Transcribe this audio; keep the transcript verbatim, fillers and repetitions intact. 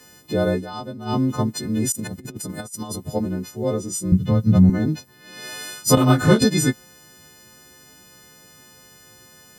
Ja, der Jahwe-Namen kommt im nächsten Kapitel zum ersten Mal so prominent vor. Das ist ein bedeutender Moment. Sondern man könnte diese